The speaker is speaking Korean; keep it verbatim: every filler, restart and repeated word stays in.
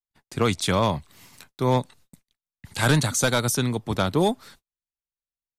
들어있죠. 또 다른 작사가가 쓰는 것보다도